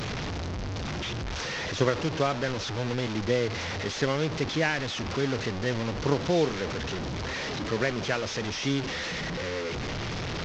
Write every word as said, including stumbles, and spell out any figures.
e soprattutto abbiano secondo me le idee estremamente chiare su quello che devono proporre, perché i problemi che ha la Serie C eh,